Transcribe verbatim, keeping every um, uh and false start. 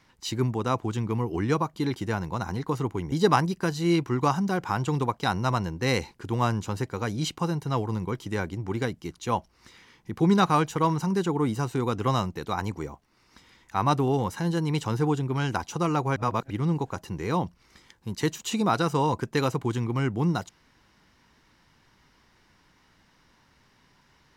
지금보다 보증금을 올려받기를 기대하는 건 아닐 것으로 보입니다. 이제 만기까지 불과 한 달 반 정도밖에 안 남았는데 그동안 전세가가 이십 퍼센트나 오르는 걸 기대하긴 무리가 있겠죠. 봄이나 가을처럼 상대적으로 이사 수요가 늘어나는 때도 아니고요. 아마도 사연자님이 전세 보증금을 낮춰달라고 할까 막 미루는 것 같은데요. 제 추측이 맞아서 그때 가서 보증금을 못 낮춰